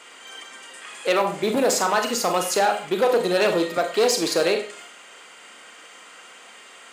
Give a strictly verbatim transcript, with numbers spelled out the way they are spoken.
एवं विभिन्न सामाजिक समस्या विगत दिन में होइतिबा केस विषय